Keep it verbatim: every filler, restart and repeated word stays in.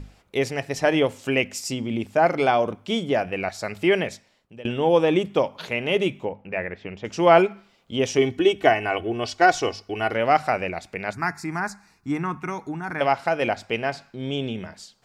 es necesario flexibilizar la horquilla de las sanciones del nuevo delito genérico de agresión sexual, y eso implica en algunos casos una rebaja de las penas máximas y en otro una rebaja de las penas mínimas.